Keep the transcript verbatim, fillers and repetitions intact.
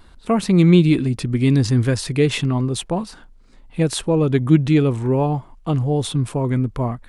Starting immediately to begin his investigation on the spot, he had swallowed a good deal of raw, unwholesome fog in the park.